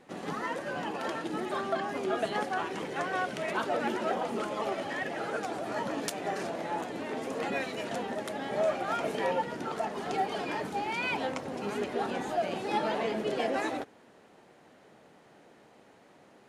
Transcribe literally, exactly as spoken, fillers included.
Dice que este, iba a haber